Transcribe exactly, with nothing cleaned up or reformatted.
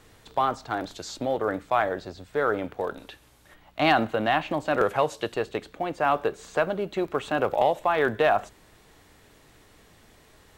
response times to smoldering fires is very important. And the National Center of Health Statistics points out that seventy-two percent of all fire deaths